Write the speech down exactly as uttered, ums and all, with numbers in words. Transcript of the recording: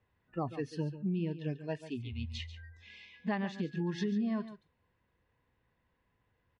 profesor Miodrag Vasiljević. Današnje druženje od